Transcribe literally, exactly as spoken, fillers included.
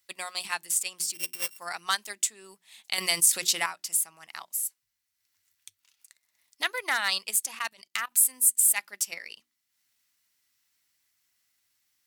would normally have the same student do it for a month or two and then switch it out to someone else. Number nine is to have an absence secretary.